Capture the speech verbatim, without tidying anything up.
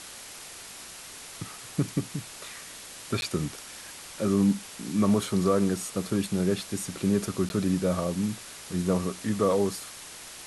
Das stimmt. Also, man muss schon sagen, es ist natürlich 'ne recht disziplinierte Kultur, die die da haben. Die sind auch überaus